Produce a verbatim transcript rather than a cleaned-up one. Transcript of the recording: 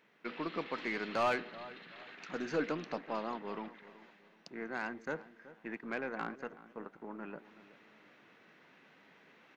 கொடுக்கப்பட்டு இருந்தால் ரிசல்ட்டும் தப்பாக தான் வரும். இதுதான் ஆன்சர். இதுக்கு மேலே இதை ஆன்சர் சொல்கிறதுக்கு ஒன்றும் இல்லை.